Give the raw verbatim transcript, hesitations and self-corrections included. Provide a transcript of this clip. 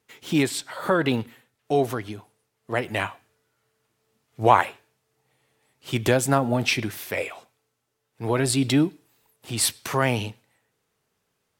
He is hurting over you right now. Why? He does not want you to fail. And what does he do? He's praying